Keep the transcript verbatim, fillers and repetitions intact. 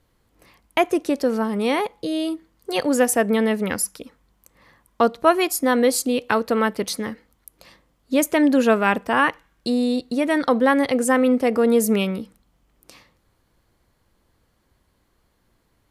Etykietowanie i nieuzasadnione wnioski. Odpowiedź na myśli automatyczne. Jestem dużo warta i jeden oblany egzamin tego nie zmieni.